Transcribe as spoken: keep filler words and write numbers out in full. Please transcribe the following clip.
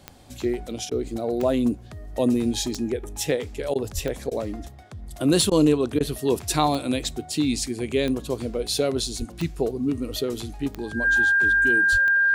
okay, and Australia can align on the indices and get the tech, get all the tech aligned. And this will enable a greater flow of talent and expertise, because again, we're talking about services and people, the movement of services and people as much as, as goods.